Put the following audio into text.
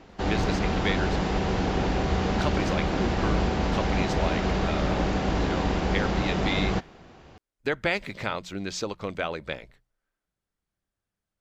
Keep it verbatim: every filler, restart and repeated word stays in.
business incubators. Companies like Uber, companies like uh, you know, Airbnb, their bank accounts are in the Silicon Valley Bank.